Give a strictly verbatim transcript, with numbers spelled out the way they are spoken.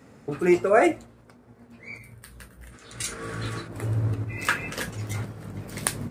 Kumplito ay.